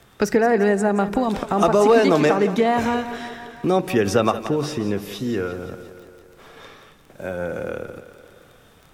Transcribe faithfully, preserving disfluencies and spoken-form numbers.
Parce que là, Elsa Marpeau, en, en ah particulier, bah ouais, non, qui mais... parlait de guerre. Non, puis Elsa Marpeau, c'est une fille... Euh, euh,